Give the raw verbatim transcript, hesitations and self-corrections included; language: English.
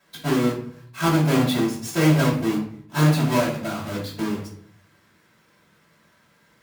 to have adventures, stay healthy, and to write about her experience.